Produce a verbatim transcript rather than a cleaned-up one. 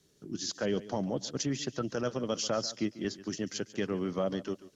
uzyskają pomoc. Oczywiście ten telefon warszawski jest później przekierowywany do